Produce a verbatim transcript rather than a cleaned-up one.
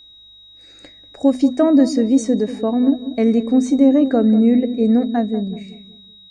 Profitant de ce vice de forme, elle les considérait comme nuls et non avenus.